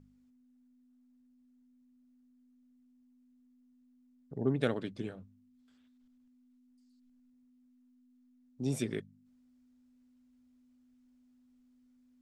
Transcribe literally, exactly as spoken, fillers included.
俺みたいなこと言ってるやん。人生で